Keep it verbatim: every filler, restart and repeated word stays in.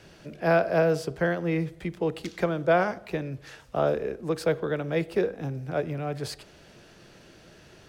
As apparently people keep coming back, and uh, it looks like we're going to make it, and uh, you know, I just